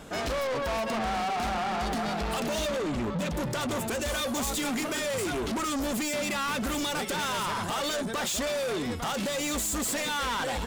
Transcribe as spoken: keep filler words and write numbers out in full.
Apoio, deputado federal Agostinho Ribeiro, Bruno Vieira Agro Maratá, Alan Paixão, Adeilson Seara,